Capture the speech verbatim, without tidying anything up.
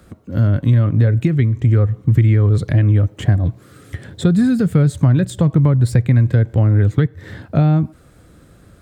uh, you know, they're giving to your videos and your channel. So this is the first point. Let's talk about the second and third point real quick. Uh,